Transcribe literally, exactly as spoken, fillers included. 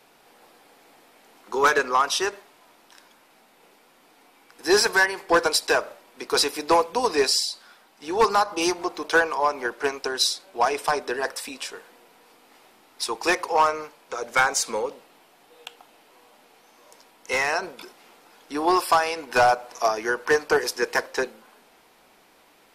Go ahead and launch it. This is a very important step, because if you don't do this, you will not be able to turn on your printer's Wi-Fi Direct feature. So click on the advanced mode, and you will find that uh, your printer is detected